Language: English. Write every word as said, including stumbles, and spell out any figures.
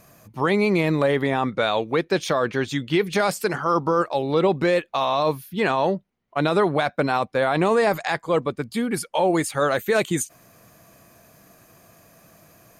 bringing in Le'Veon Bell with the Chargers, you give Justin Herbert a little bit of, you know, another weapon out there. I know they have Eckler, but the dude is always hurt. I feel like he's